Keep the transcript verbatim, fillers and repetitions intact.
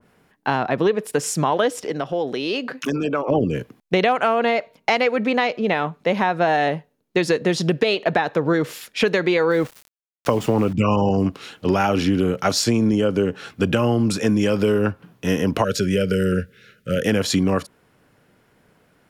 Uh, I believe it's the smallest in the whole league. And they don't own it. They don't own it. And it would be nice, you know, they have a, there's a, there's a debate about the roof. Should there be a roof? Folks want a dome, allows you to, I've seen the other, the domes in the other, in, in parts of the other uh, N F C North.